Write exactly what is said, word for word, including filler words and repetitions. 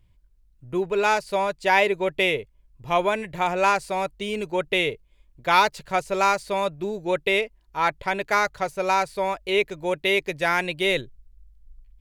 डुबला सँ चारि गोटे, भवन ढहला सँ तीन गोटे, गाछ खसला सँ दू गोटे आ ठनका खसला सँ एक गोटेक जान गेल।